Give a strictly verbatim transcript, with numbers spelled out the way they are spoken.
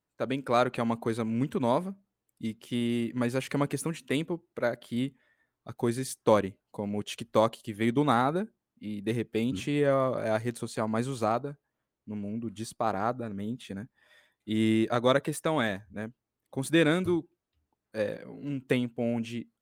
Tá bem claro que é uma coisa muito nova e que mas acho que é uma questão de tempo para que a coisa estoure, como o TikTok que veio do nada e de Hum. repente é a é a rede social mais usada no mundo disparadamente, né. E agora a questão é, né, considerando, eh, um tempo onde